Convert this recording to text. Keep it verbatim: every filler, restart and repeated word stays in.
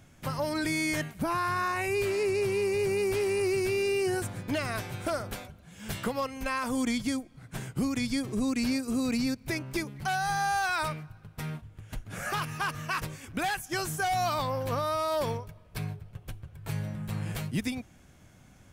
My only advice now, huh? Come on now, who do you, who do you, who do you, who do you think you are? Bless your soul. You think